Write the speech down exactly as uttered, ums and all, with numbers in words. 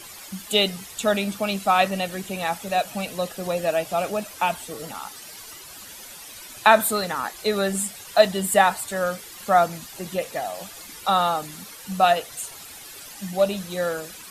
Did turning twenty-five and everything after that point look the way that I thought it would? Absolutely not. Absolutely not. It was a disaster from the get-go. Um, but what a year